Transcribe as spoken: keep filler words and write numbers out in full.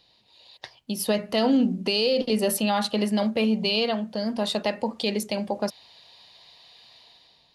Isso é tão deles, assim, eu acho que eles não perderam tanto, acho até porque eles têm um pouco